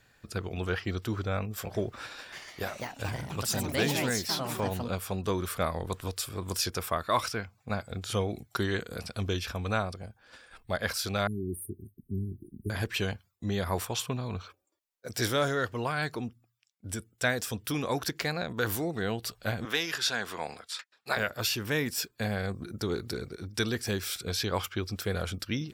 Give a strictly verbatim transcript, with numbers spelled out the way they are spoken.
Dat hebben we onderweg hier naartoe gedaan. Van, goh, ja, ja, uh, wat, wat zijn de base rates van, van, van, uh, van dode vrouwen? Wat, wat, wat, wat zit er vaak achter? Nou, zo kun je het een beetje gaan benaderen. Maar echt scenario, daar heb je meer houvast voor nodig. Het is wel heel erg belangrijk om de tijd van toen ook te kennen. Bijvoorbeeld, uh, wegen zijn veranderd. Nou ja, als je weet, uh, de, de, de delict heeft uh, zich afgespeeld in tweeduizend drie.